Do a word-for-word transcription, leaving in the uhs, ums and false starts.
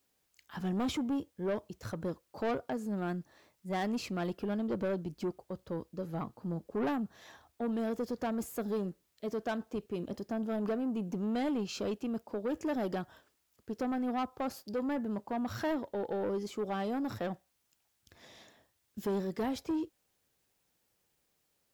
אבל משהו בי לא התחבר כל הזמן, זה היה נשמע לי כאילו אני מדברת בדיוק אותו דבר כמו כולם, אומרת את אותם מסרים, את אותם טיפים, את אותם דברים, גם אם נדמה לי שהייתי מקורית לרגע, פתאום אני רואה פוסט דומה במקום אחר, או, או איזשהו רעיון אחר. והרגשתי